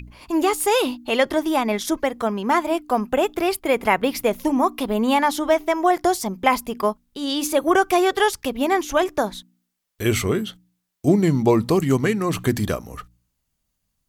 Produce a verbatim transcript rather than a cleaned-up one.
Ya sé, el otro día en el súper con mi madre compré tres Tetrabricks de zumo que venían a su vez envueltos en plástico y seguro que hay otros que vienen sueltos. Eso es, un envoltorio menos que tiramos.